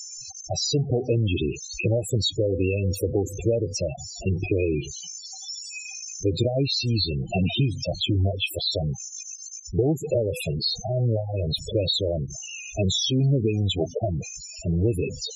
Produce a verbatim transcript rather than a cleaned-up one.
A simple injury can often spell the end for both predator and prey. The dry season and heat are too much for some. Both elephants and lions press on, and soon the rains will come, and with it